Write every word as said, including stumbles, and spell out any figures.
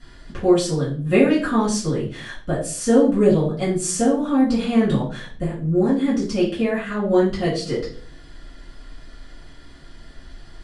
Porcelain, very costly, but so brittle and so hard to handle that one had to take care how one touched it.